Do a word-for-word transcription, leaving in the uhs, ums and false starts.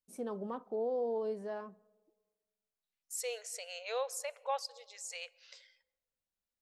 ensina alguma coisa. Sim, sim. Eu sempre gosto de dizer.